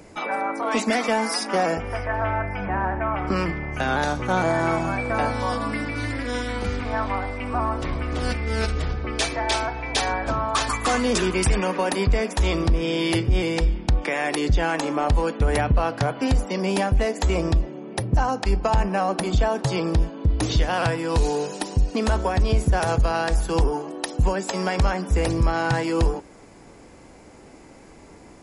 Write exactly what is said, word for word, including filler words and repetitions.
Mis mellas, yeah. Mm, ah, ah, ah. Funny, you see nobody texting me. Candy Johnny, my photo, ya back up, see me, I'm flexing. I'll be bad, I'll be shouting. Shayo, ni makwani savaso. Voice in my mind saying, Mayo.